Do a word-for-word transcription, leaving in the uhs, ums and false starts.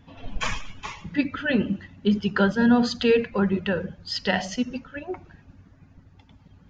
Pickering is the cousin of State Auditor Stacey Pickering.